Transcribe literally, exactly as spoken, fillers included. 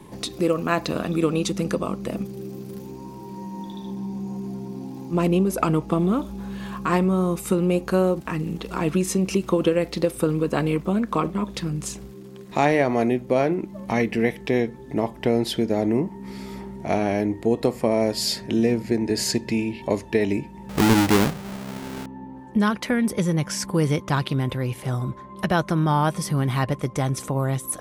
They don't matter, and we don't need to think about them. My name is Anupama. I'm a filmmaker, and I recently co-directed a film with Anirban called Nocturnes. Hi, I'm Anirban. I directed Nocturnes with Anu, and both of us live in the city of Delhi, in India. Nocturnes is an exquisite documentary film about the moths who inhabit the dense forests